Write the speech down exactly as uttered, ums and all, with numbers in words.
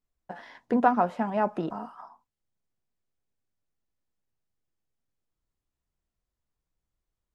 乒乓好像要比啊。